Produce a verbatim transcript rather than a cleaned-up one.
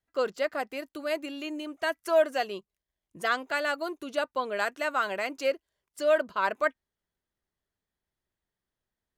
करचेखातीर तुवें दिल्लीं निमतां चड जालीं, जांकां लागून तुज्या पंगडांतल्या वांगड्यांचेर चड भार पडटा.